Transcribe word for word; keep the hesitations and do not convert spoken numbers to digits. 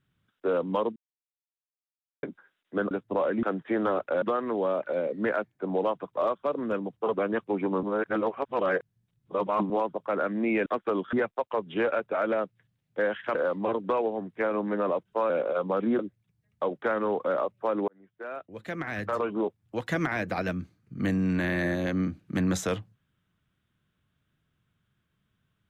مرضى من الإسرائيليين خمسين أيضا ومئة مرافق آخر من المفترض أن يخرجوا من هناك لو حصل. طبعا الموافقة الأمنية الأصل الخية فقط جاءت على مرضى وهم كانوا من الأطفال مريض أو كانوا أطفال ونساء. وكم عاد خرجوا وكم عاد علم من من مصر؟